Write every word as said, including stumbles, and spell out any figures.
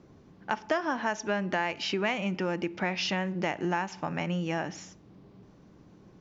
After her husband died, she went into a depression that lasted for many years.